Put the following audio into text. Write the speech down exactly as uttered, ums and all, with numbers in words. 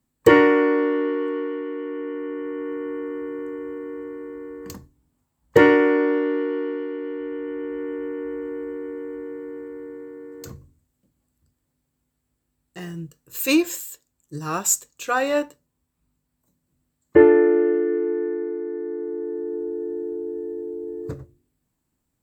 And fifth, last triad.